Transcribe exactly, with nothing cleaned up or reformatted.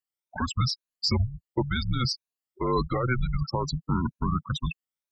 Christmas. So a business uh, got into advertising for, for the Christmas